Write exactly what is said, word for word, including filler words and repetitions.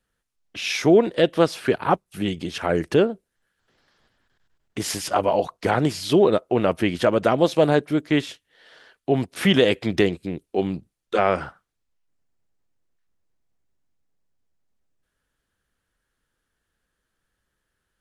schon etwas für abwegig halte, ist es aber auch gar nicht so una- unabwegig. Aber da muss man halt wirklich um viele Ecken denken, um da.